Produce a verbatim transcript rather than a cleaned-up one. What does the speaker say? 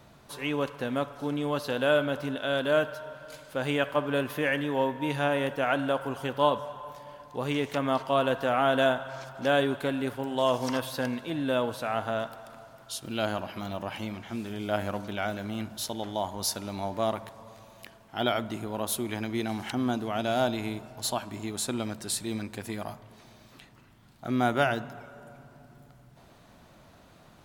والتمكن وسلامة الآلات، فهي قبل الفعل وبها يتعلق الخطاب، وهي كما قال تعالى: لا يكلف الله نفسا إلا وسعها. بسم الله الرحمن الرحيم. الحمد لله رب العالمين، صلى الله وسلم وبارك على عبده ورسوله نبينا محمد وعلى آله وصحبه وسلم تسليما كثيرا. أما بعد،